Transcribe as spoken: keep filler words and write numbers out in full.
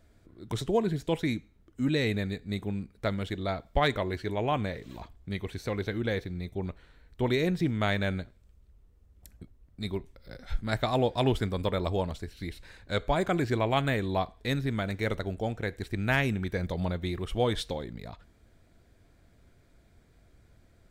Koska tuo oli siis tosi yleinen niin kuin tämmöisillä paikallisilla laneilla. Niin kuin siis se oli se yleisin, niin kuin, tuo oli ensimmäinen, niin kuin, mä ehkä alu, alustin ton todella huonosti siis, paikallisilla laneilla ensimmäinen kerta, kun konkreettisesti näin, miten tommonen virus voisi toimia.